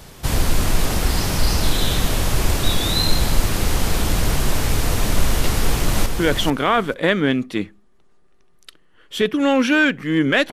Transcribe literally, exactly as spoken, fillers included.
L'accent grave M E N T. C'est tout l'enjeu du maître